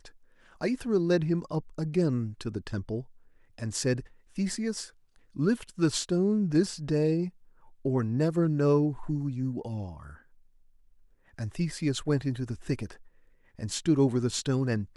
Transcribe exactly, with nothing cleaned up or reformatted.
Aethra led him up again to the temple, and said, Theseus, lift the stone this day, or never know who you are. And Theseus went into the thicket, and stood over the stone, and